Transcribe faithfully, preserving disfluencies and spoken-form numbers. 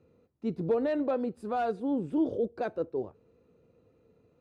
תתבונן במצווה הזו, זו חוקת התורה.